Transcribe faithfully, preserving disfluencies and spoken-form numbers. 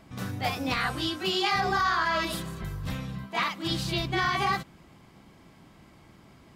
But now we realize that we should not have